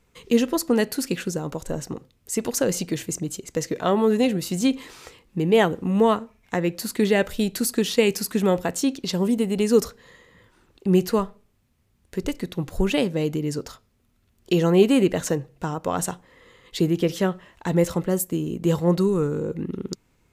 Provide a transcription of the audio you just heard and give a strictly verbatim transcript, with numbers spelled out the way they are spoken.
Et je pense qu'on a tous quelque chose à apporter à ce monde. C'est pour ça aussi que je fais ce métier. C'est parce qu'à un moment donné, je me suis dit, mais merde, moi, avec tout ce que j'ai appris, tout ce que je sais et tout ce que je mets en pratique, j'ai envie d'aider les autres. Mais toi, peut-être que ton projet va aider les autres. Et j'en ai aidé des personnes par rapport à ça. J'ai aidé quelqu'un à mettre en place des, des randos euh,